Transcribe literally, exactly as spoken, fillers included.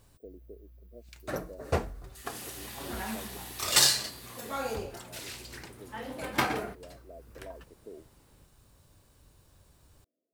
fully fitted competitors there. Like the likes of Paul.